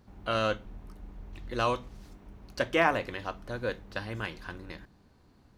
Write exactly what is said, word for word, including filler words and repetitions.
เออแล้วจะแก้อะไรกันไหมครับถ้าเกิดจะให้ใหม่อีกครั้งนึงเนี่ย